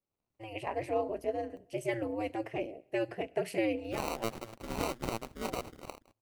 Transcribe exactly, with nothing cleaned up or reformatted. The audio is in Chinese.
那个啥的时候，我觉得这些卤味都可以，都可以都是一样的。